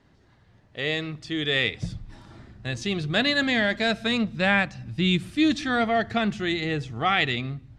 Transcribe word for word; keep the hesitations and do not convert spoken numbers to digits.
in two days. And it seems many in America think that the future of our country is riding